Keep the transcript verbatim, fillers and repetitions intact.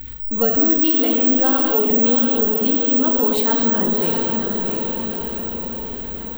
वधू ही लेहंगा, ओढणी, कुर्ती किंवा पोशाख घालते.